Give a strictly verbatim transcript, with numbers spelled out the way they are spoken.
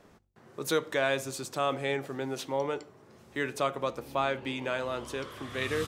What's up guys, this is Tom Hain from In This Moment, here to talk about the five B nylon tip from Vader.